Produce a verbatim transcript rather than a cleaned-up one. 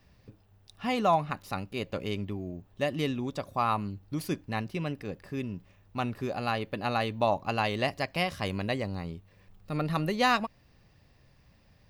ให้ลองหัดสังเกตตัวเองดูและเรียนรู้จากความรู้สึกนั้นที่มันเกิดขึ้นมันคืออะไรเป็นอะไรบอกอะไรและจะแก้ไขมันได้ยังไงแต่มันทำได้ยากมาก